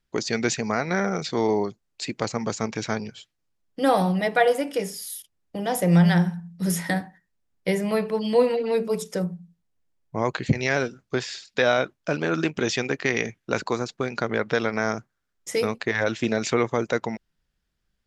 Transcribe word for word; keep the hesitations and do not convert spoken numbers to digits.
cuestión de semanas o si pasan bastantes años? No, me parece que es una semana, o sea, es muy, po- muy, muy, muy poquito. Wow, qué genial. Pues te da al menos la impresión de que las cosas pueden cambiar de la nada, ¿no? Sí, Que al final solo falta como